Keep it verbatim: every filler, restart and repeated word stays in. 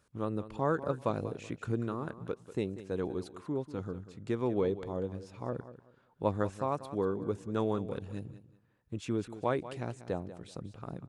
But on the part of Violet, she could not but think that it was cruel to her to give away part of his heart, while her thoughts were with no one but him, and she was quite cast down for some time.